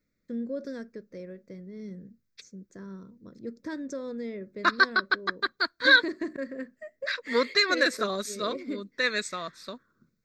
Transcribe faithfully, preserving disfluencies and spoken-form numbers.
중고등학교 때 이럴 때는 진짜 막 육탄전을 맨날 하고 뭐 때문에 싸웠어? 그랬었지. 뭐 때문에 싸웠어?